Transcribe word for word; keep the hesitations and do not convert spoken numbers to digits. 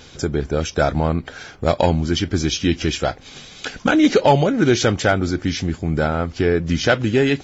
بهداشت، درمان و آموزش پزشکی کشور. من یک آماری رو داشتم چند روز پیش میخوندم که دیشب دیگه یک